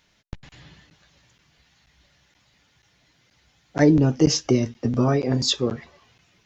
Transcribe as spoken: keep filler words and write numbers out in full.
I noticed that, the boy answered.